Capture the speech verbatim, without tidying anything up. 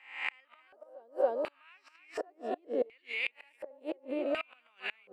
संग संग संगीत वीडियो